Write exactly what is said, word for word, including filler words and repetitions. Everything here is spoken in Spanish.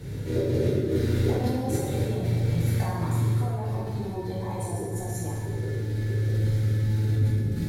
Pequeños dientes, escamas y cola contribuyen a esa sensación.